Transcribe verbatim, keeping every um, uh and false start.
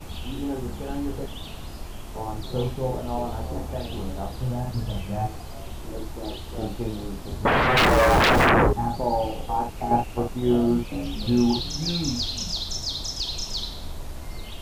You know, just get on your best on social and all, and I can't thank you enough for that, because that makes that continue to Apple podcast reviews and do huge